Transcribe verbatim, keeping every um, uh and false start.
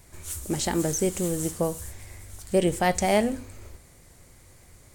Mashamba zetu ziko very fertile.